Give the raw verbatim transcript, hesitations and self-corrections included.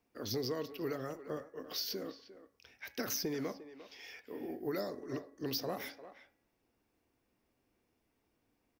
خص نزارت ولا خص حتى السينما ولا المسرح